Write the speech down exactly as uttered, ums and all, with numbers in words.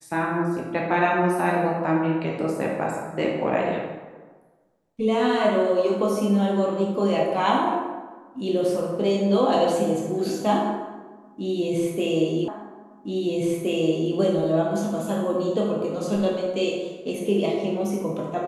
Estamos y preparamos algo también que tú sepas de por allá. Claro, yo cocino algo rico de acá y los sorprendo a ver si les gusta. Y este, y este, y bueno, lo vamos a pasar bonito porque no solamente es que viajemos y compartamos